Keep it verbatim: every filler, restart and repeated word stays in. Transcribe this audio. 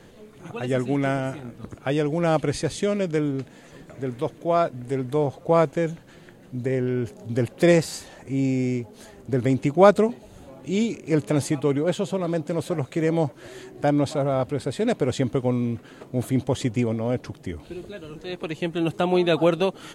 ¿Hay alguna, hay algunas apreciaciones del, del dos del dos cuáter, del, del tres y del veinticuatro y el transitorio? Eso solamente nosotros queremos dar nuestras apreciaciones, pero siempre con un fin positivo, no destructivo. Pero claro, ustedes, por ejemplo, no están muy de acuerdo